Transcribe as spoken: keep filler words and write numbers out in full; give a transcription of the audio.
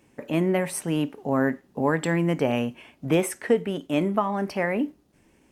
in their sleep or, or during the day. This could be involuntary.